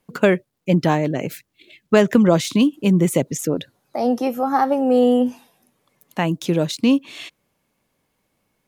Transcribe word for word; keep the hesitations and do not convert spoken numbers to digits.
her entire life. Welcome, Roshni, in this episode. Thank you for having me. Thank you, Roshni.